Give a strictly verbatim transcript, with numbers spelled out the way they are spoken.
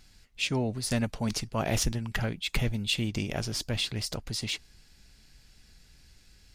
Shaw was then appointed by Essendon coach Kevin Sheedy as a specialist opposition.